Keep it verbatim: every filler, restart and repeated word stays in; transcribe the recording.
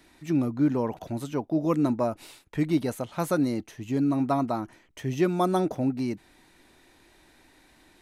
중어 글로 공사적 구글 넘버 벽이게서 하산이 주전 낭당당 주전 만난 공기